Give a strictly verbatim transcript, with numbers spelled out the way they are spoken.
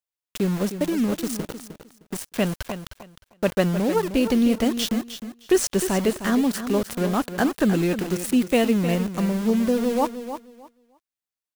was very noticeable, his friend. But when no one paid any attention, Chris decided Amel's clothes were not unfamiliar to the seafaring men among whom they were walking.